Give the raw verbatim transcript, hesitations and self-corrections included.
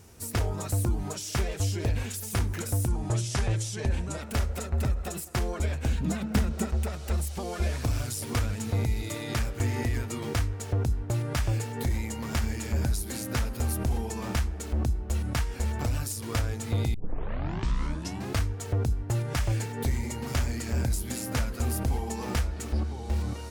Словно сумасшедшие, сука, сумасшедшие. На та-та-та-танцполе, на та-та-та-танцполе. Позвони, я приеду. Ты моя звезда танцпола. Позвони.